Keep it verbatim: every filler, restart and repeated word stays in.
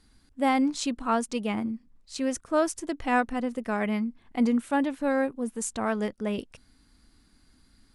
Then she paused again. She was close to the parapet of the garden, and in front of her was the starlit lake.